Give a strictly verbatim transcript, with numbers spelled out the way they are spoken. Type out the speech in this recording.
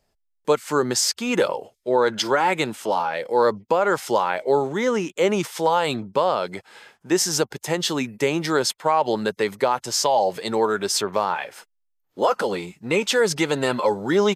But for a mosquito, or a dragonfly, or a butterfly, or really any flying bug, this is a potentially dangerous problem that they've got to solve in order to survive. Luckily, nature has given them a really